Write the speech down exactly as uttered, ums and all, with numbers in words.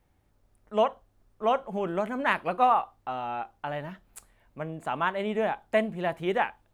ลดลดหุ่นลดน้ำหนักแล้วก็เอ่ออะไรนะมันสามารถไอ้นี่ด้วยเต้นพิลาทิสอ่ะ